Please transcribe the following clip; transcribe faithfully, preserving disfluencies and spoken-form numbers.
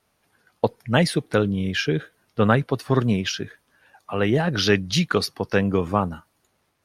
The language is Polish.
"Od najsubtelniejszych do najpotworniejszych, ale jakże dziko spotęgowana!"